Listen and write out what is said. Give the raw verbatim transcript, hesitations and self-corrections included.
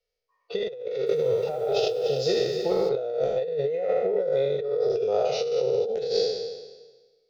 Kinderkrippen sind und bleiben ein mehr oder weniger problematischer Kompromiss.